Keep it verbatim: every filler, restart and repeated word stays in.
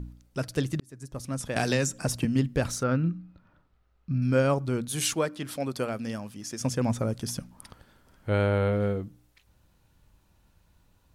la totalité de ces dix personnes seraient à l'aise à ce que mille personnes meurent de, du choix qu'ils font de te ramener en vie? C'est essentiellement ça la question. Euh...